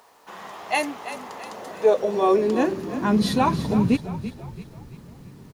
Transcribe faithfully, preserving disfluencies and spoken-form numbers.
En de omwonenden aan de slag om dit